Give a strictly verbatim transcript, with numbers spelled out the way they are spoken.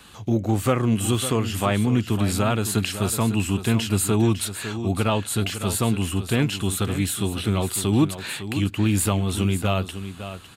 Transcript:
O Governo dos Açores vai monitorizar a satisfação dos utentes da saúde, o grau de satisfação dos utentes do Serviço Regional de Saúde que utilizam as unidades.